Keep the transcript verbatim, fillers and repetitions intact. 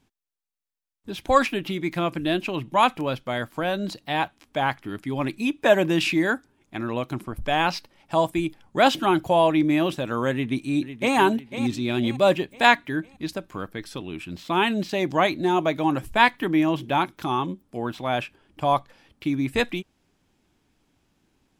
This portion of T V Confidential is brought to us by our friends at Factor. If you want to eat better this year and are looking for fast, healthy, restaurant-quality meals that are ready to eat and easy on your budget, Factor is the perfect solution. Sign and save right now by going to factormeals.com forward slash talk TV50.